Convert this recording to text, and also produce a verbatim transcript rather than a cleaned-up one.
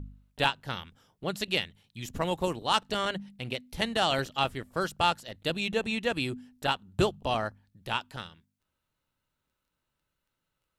dot com. Once again, use promo code LOCKEDON and get ten dollars off your first box at w w w dot built bar dot com.